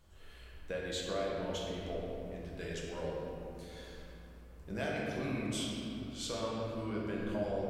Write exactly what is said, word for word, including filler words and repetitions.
that describe most people in today's world. And that includes some who have been called